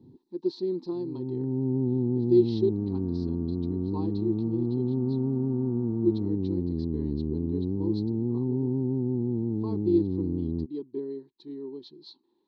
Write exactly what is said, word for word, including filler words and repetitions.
At the same time, my dear, if they should condescend to reply to your communications, which our joint experience renders most improbable, far be it from me to be a barrier to your wishes.